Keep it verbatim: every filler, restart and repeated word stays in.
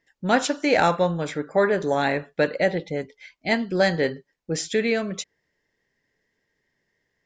Much of the album was recorded live but edited and blended with studio material.